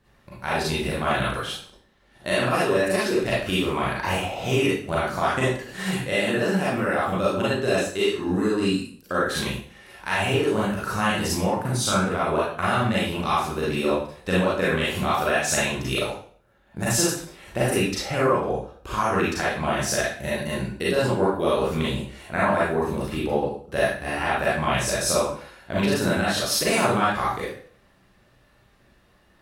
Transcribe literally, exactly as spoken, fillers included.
I just need to hit my numbers. And by the way, that's actually a pet peeve of mine. I hate it when a client, and it doesn't happen very often, but when it does, it really irks me. I hate it when a client is more concerned about what I'm making off of the deal than what they're making off of that same deal. And that's just, that's a terrible poverty type mindset, and, and it doesn't work well with me. And I don't like working with people that have that mindset. So, I mean, just in a nutshell, stay out of my pocket.